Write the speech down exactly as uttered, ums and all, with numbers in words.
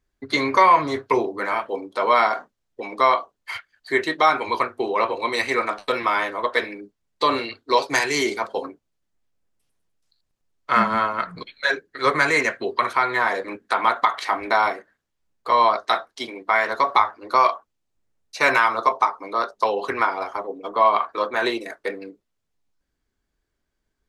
จริงๆก็มีปลูกอยู่นะครับผมแต่ว่าผมก็คือที่บ้านผมเป็นคนปลูกแล้วผมก็มีหน้าที่รดน้ำต้นไม้เนาะก็เป็นต้นโรสแมรี่ครับผมอ่าอืมโรสแมรี่เนี่ยปลูกค่อนข้างง่ายเลยมันสามารถปักช้ำได้ก็ตัดกิ่งไปแล้วก็ปักมันก็แช่น้ำแล้วก็ปักมันก็โตขึ้นมาแล้วครับผมแล้วก็โรสแมรี่เนี่ยเป็น